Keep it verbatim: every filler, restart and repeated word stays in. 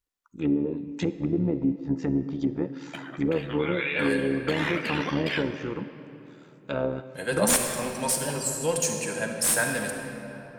e, pek bilinmediği için seninki gibi biraz böyle e, ben de tanıtmaya çalışıyorum. E, evet, aslında tanıtması biraz zor çünkü hem sen de